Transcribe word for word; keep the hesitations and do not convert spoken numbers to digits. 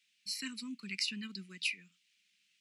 Fervent collectionneur de voitures.